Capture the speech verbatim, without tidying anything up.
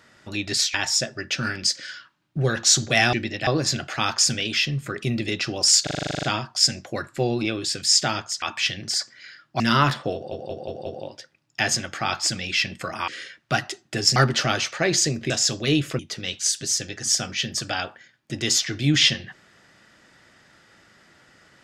asset returns works well distributed out as an approximation for individual stocks and portfolios of stocks. Options are not hold as an approximation for options, but does arbitrage pricing take us away from to make specific assumptions about the distribution